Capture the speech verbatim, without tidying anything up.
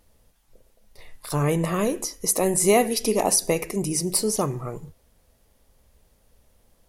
Reinheit ist ein sehr wichtiger Aspekt in diesem Zusammenhang.